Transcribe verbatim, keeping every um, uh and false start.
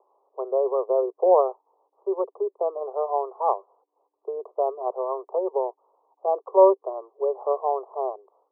When they were very poor, she would keep them in her own house, feed them at her own table, and clothe them with her own hands.